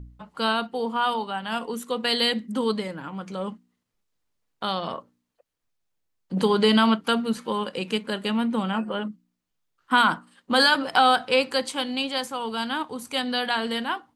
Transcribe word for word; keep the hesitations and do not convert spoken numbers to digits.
आपका पोहा होगा ना, उसको पहले धो देना, मतलब आ, धो देना मतलब उसको एक एक करके मत धोना पर। हाँ, मतलब अ, एक छन्नी जैसा होगा ना, उसके अंदर डाल देना।